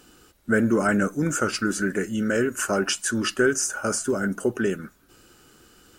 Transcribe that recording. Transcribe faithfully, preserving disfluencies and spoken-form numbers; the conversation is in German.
Wenn du eine unverschlüsselte E-Mail falsch zustellst, hast du ein Problem.